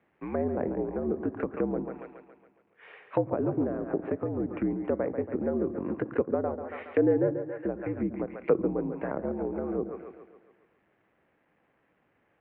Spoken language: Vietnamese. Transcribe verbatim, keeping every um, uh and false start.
mang lại nguồn năng lượng tích cực cho mình. Không phải lúc nào cũng sẽ có người truyền cho bạn cái sự năng lượng tích cực đó đâu. Cho nên á, là cái việc mà tự mình tạo ra nguồn năng lượng.